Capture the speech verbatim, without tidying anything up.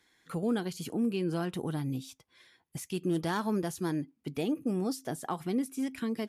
Corona richtig umgehen sollte oder nicht. Es geht nur darum, dass man bedenken muss, dass auch wenn es diese Krankheit